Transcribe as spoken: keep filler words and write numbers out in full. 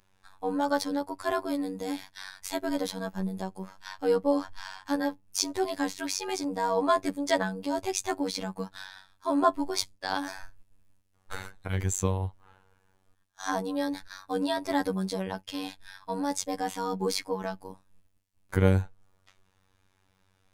엄마가 전화 꼭 하라고 했는데 새벽에도 전화 받는다고. 어, 여보, 아, 나 진통이 갈수록 심해진다. 엄마한테 문자 남겨. 택시 타고 오시라고. 엄마 보고 싶다. 알겠어. 아니면 언니한테라도 먼저 연락해. 엄마 집에 가서 모시고 오라고. 그래.